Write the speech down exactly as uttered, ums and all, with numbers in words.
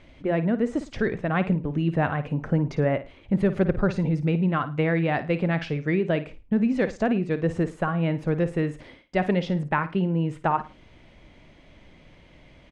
Be like, no, this is truth. And I can believe that, I can cling to it. And so for the person who's maybe not there yet, they can actually read like, no, these are studies, or this is science, or this is definitions backing these thoughts.